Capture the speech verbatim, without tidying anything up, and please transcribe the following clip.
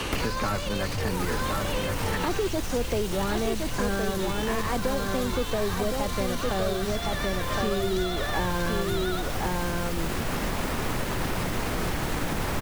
this guy for the next ten years. I think that's what they wanted. What um, they wanted. I, I don't um, think that they would have been opposed, would have been opposed to, um, to um,